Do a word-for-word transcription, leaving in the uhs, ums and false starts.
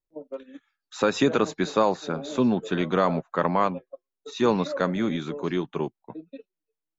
Сосед расписался, сунул телеграмму в карман, сел на скамью и закурил трубку.